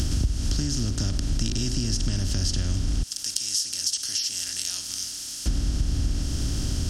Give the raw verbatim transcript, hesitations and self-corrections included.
Please look up The Atheist Manifesto, the Case Against Christianity album.